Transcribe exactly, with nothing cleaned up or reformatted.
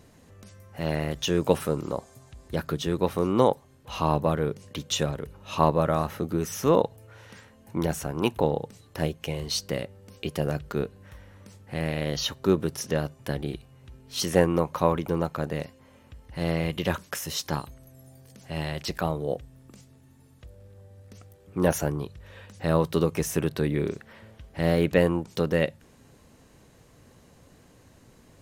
えー、じゅうごふんの約じゅうごふんのハーバルリチュアル、ハーバルアフグースを皆さんにこう体験していただく、えー、植物であったり自然の香りの中で、えー、リラックスした、えー、時間を皆さんに、えー、お届けするという、えー、イベントで